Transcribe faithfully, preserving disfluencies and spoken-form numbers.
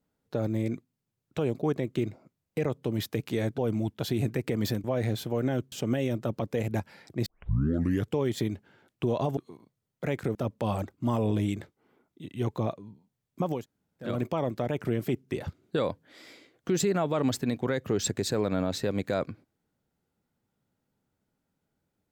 Tämä niin, toi on kuitenkin erottumistekijä, että voi muuttaa siihen tekemisen vaiheessa. Voi näyttää meidän tapa tehdä, niin ja toisin tuo avu rekrytapaan malliin, joka mä voisin niin parantaa rekryjen fittiä. Joo. Kyllä siinä on varmasti niin kuin rekryissäkin sellainen asia, mikä